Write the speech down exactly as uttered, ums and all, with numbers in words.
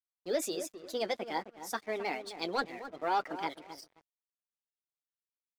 Ulysses, king of Ithaca, sought her in marriage and won her over all competitors.